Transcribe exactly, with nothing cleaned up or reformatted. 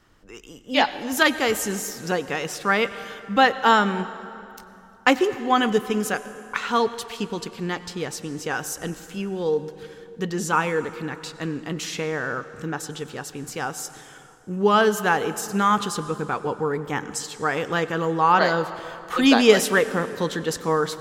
Yeah, zeitgeist is zeitgeist, right? But um, I think one of the things that helped people to connect to Yes Means Yes and fueled the desire to connect and, and share the message of Yes Means Yes was that it's not just a book about what we're against, right? Like in a lot right. of previous exactly. rape culture discourse,